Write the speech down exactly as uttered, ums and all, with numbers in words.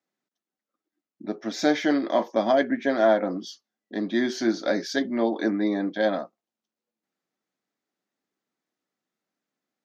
The precession of the hydrogen atoms induces a signal in the antenna.